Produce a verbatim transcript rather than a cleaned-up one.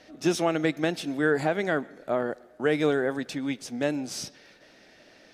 Just want to make mention, we're having our, our regular every two weeks men's